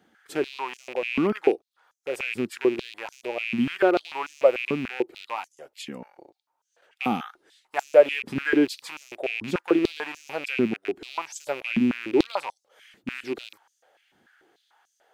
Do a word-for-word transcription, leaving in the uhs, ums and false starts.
체제로 이런 건 물론이고 회사에서 직원들에게 한동안 미라라고 놀림받은 건 뭐 별거 아니었죠. 아, 양다리에 붕대를 치지 않고 미적거리며 내리는 환자를 보고 병원 수상 관리인이 놀라서 이 주간